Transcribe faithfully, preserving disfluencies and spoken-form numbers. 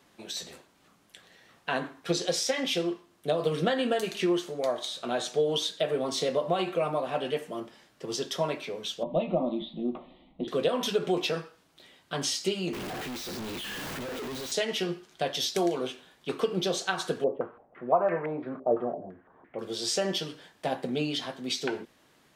used to do. And it was essential. Now, there was many, many cures for warts, and I suppose everyone say, but my grandmother had a different one. There was a ton of cures. What my grandmother used to do is go down to the butcher and steal a piece of meat. It was essential that you stole it. You couldn't just ask the butcher. For whatever reason, I don't know. But it was essential that the meat had to be stolen.